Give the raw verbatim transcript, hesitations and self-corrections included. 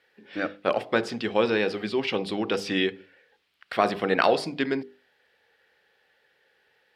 Ja. Weil oftmals sind die Häuser ja sowieso schon so, dass sie quasi von den Außendimensionen